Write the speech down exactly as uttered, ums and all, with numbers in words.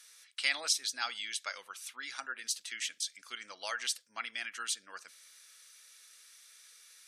Canalys is now used by over three hundred institutions, including the largest money managers in North America.